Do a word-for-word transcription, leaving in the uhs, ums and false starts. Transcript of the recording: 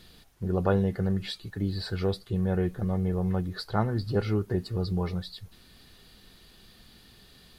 Глобальный экономический кризис и жесткие меры экономии во многих странах сдерживают эти возможности.